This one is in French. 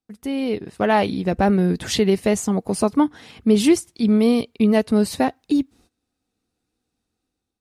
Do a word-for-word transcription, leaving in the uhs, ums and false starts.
voilà, il va pas me toucher les fesses sans mon consentement, mais juste il met une atmosphère hyper